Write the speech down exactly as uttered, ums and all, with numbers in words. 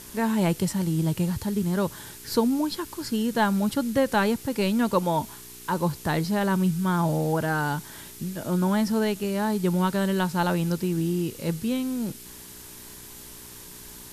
Ay, hay que salir, hay que gastar dinero. Son muchas cositas, muchos detalles pequeños como acostarse a la misma hora. No, no eso de que, ay, yo me voy a quedar en la sala viendo T V. Es bien...